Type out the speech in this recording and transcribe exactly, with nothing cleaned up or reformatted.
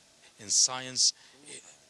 in science,